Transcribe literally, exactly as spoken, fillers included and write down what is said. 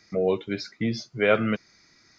Malt Whiskys werden mit